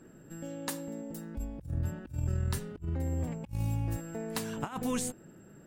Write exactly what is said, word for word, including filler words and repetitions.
Apus